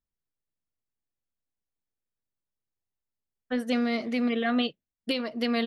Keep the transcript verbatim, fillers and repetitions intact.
Pues dime, dímelo a mí, dime, dímelo